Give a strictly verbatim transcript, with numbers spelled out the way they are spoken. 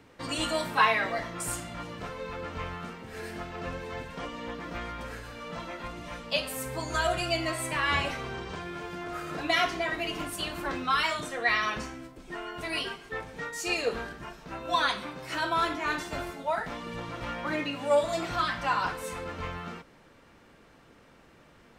Legal fireworks. Exploding in the sky. Imagine everybody can see you for miles around. Three, two, one. Come on down to the floor. We're gonna be rolling hot dogs.